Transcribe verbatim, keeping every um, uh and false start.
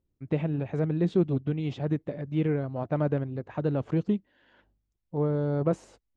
امتحن الحزام الاسود وادوني شهاده تقدير معتمده من الاتحاد الافريقي وبس.